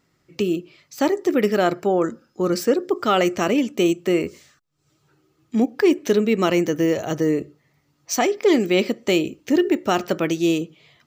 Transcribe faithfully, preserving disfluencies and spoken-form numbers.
வெட்டி சரித்து விடுகிறார் போல் ஒரு செருப்பு காலை தரையில் தேய்த்து முக்கை திரும்பி மறைந்தது. அது சைக்கிளின் வேகத்தை திரும்பி பார்த்தபடியே